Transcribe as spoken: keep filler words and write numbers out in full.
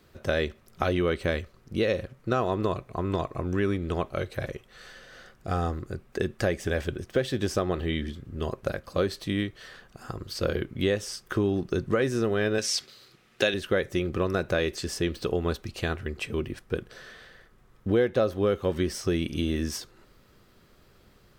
day. Are you okay? Yeah. No, I'm not. I'm not. I'm really not okay. Um, it, it takes an effort, especially to someone who's not that close to you. Um, so yes, cool. It raises awareness. That is a great thing. But on that day, it just seems to almost be counterintuitive. But where it does work, obviously, is